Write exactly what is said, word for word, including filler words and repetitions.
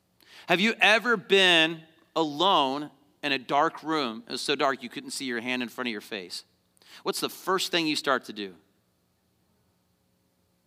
Have you ever been alone in a dark room? It was so dark you couldn't see your hand in front of your face. What's the first thing you start to do?